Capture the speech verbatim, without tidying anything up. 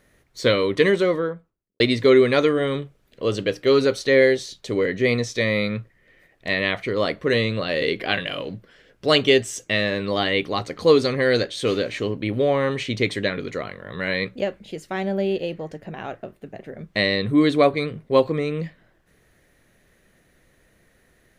So dinner's over. Ladies go to another room. Elizabeth goes upstairs to where Jane is staying. And after, like, putting, like, I don't know, blankets and, like, lots of clothes on her that so that she'll be warm, she takes her down to the drawing room, right? Yep, she's finally able to come out of the bedroom. And who is welcoming welcoming